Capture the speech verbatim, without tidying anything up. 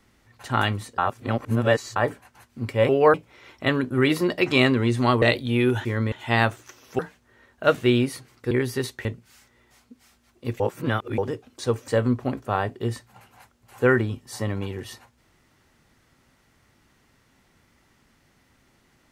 times five, you know, from the best side, okay, four, and the reason, again, the reason why that you pyramid have four of these, because here's this pyramid, if you know, we hold it, so seven point five is thirty centimeters.